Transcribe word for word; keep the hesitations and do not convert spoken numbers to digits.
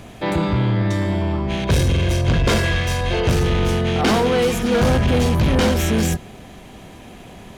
Always looking through some